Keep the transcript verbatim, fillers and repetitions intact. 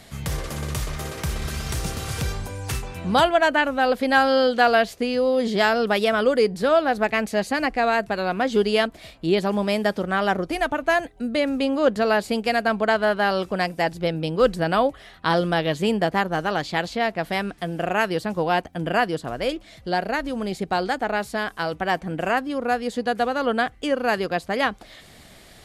Molt bona tarda. Al final de l'estiu ja el veiem a l'horitzó. Les vacances s'han acabat per a la majoria i és el moment de tornar a la rutina. Per tant, benvinguts a la cinquena temporada del Connectats. Benvinguts de nou al magazín de tarda de la xarxa que fem en Ràdio Sant Cugat, en Ràdio Sabadell, la Ràdio Municipal de Terrassa, el Prat Ràdio, Ràdio Ciutat de Badalona i Ràdio Castellà.